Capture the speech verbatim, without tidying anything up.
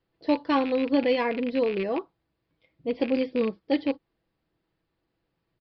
tok kalmanıza da yardımcı oluyor. Metabolizmanızı da çok